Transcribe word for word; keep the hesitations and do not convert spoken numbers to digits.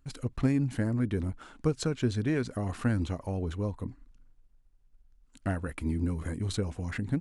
Just a plain family dinner, but such as it is, our friends are always welcome. I reckon you know that yourself, Washington.